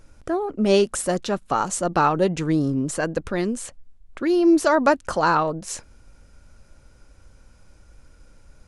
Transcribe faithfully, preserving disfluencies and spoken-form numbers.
"Don't make such a fuss about a dream," said the prince. "Dreams are but clouds."